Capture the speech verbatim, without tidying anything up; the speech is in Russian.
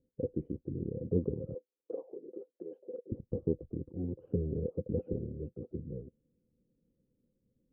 Осуществление договора проходит успешно и способствует улучшению отношений между Соединенными